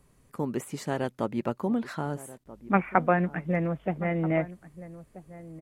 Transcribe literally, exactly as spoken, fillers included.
كون باستشارة طبيبكم الخاص. مرحبا وأهلا وسهلا.